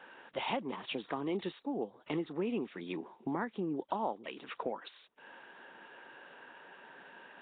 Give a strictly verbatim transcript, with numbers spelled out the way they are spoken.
The headmaster's gone into school and is waiting for you, marking you all late, of course.